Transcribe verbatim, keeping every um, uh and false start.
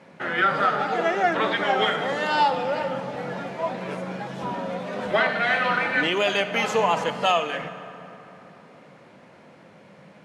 Ya está. Próximo juego. Nivel de piso aceptable.